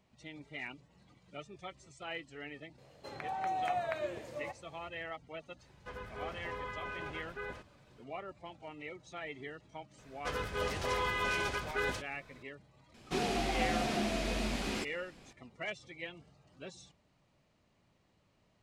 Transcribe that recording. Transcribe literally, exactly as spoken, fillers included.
tin can. Doesn't touch the sides or anything. It comes up, takes the hot air up with it. The hot air gets up in here. The water pump on the outside here pumps water into the water jacket here. The air, the air is compressed again. This